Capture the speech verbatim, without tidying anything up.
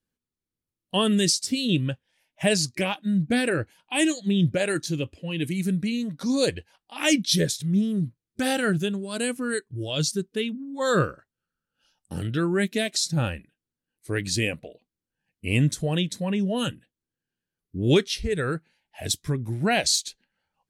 on this team has gotten better. I don't mean better to the point of even being good. I just mean better than whatever it was that they were under Rick Eckstein. For example, in twenty twenty-one, which hitter has progressed